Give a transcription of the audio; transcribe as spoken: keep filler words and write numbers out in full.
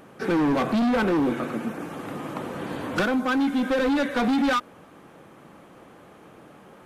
नहीं होगा, पी लिया नहीं होता कभी। गर्म पानी पीते रहिए, कभी भी